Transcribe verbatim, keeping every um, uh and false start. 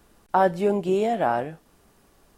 adjungerar